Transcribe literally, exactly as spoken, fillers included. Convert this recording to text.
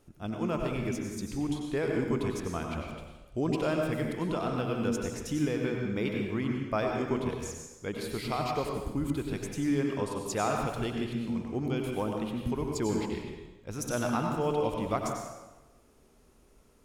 ein unabhängiges Institut der Ökotex-Gemeinschaft. Hohenstein vergibt unter anderem das Textillabel Made in Green bei Ökotex, welches für schadstoffgeprüfte Textilien aus sozialverträglichen und umweltfreundlichen Produktionen steht. Es ist eine Antwort auf die wachsende